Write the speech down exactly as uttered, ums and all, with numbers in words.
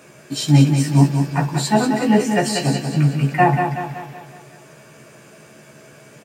Shinetsu acusaron que la estación implicaba